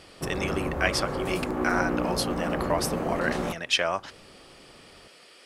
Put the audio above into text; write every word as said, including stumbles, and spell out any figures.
in the Elite Ice Hockey League and also then across the water in the N H L.